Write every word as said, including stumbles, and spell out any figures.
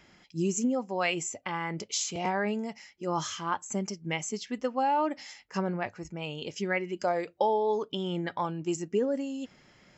Using your voice and sharing your heart-centered message with the world, come and work with me. If you're ready to go all in on visibility,